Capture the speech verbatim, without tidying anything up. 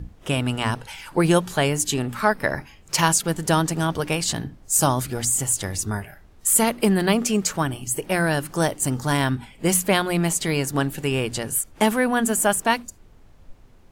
gaming app where you'll play as June Parker, tasked with a daunting obligation: solve your sister's murder. Set in the nineteen twenties, the era of glitz and glam, this family mystery is one for the ages. Everyone's a suspect,